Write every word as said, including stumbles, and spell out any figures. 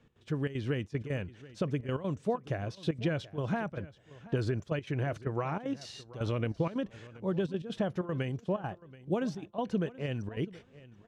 to raise rates again, something their own forecasts suggest will happen. Does inflation have to rise? Does unemployment? Or does it just have to remain flat? What is the ultimate end rate?